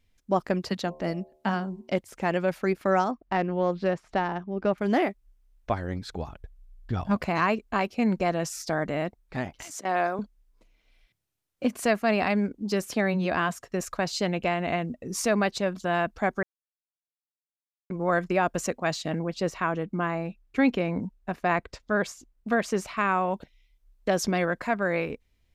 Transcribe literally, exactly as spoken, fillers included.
welcome to jump in. Um, it's kind of a free for all, and we'll just uh, we'll go from there. Firing squad, go. Okay, I I can get us started. Okay. So it's so funny. I'm just hearing you ask this question again, and so much of the preparation, more of the opposite question, which is how did my drinking affect versus versus how does my recovery